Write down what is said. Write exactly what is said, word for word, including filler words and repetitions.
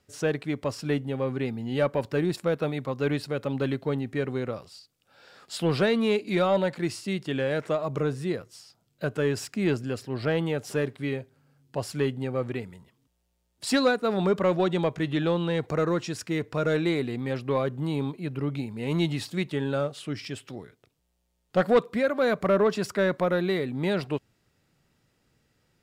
церкви последнего времени. Я повторюсь в этом и повторюсь в этом далеко не первый раз. Служение Иоанна Крестителя – это образец, это эскиз для служения церкви последнего времени. В силу этого мы проводим определенные пророческие параллели между одним и другим, и они действительно существуют. Так вот, первая пророческая параллель между